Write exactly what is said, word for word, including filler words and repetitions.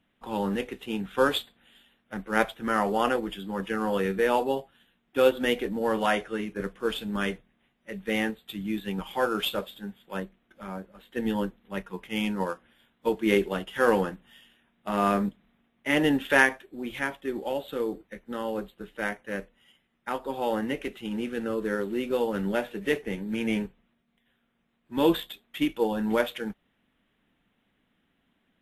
alcohol and nicotine first, and perhaps to marijuana, which is more generally available, does make it more likely that a person might advance to using a harder substance like uh, a stimulant like cocaine or opiate like heroin. Um, and in fact, we have to also acknowledge the fact that alcohol and nicotine, even though they're legal and less addicting, meaning most people in Western